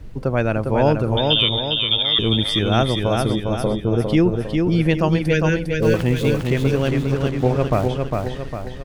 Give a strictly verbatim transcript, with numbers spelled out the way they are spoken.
vai dar a volta, volta, volta, a universidade, vão falar sobre tudo aquilo, e eventualmente vai dar a Ranging, que é mas ele é muito bom rapaz.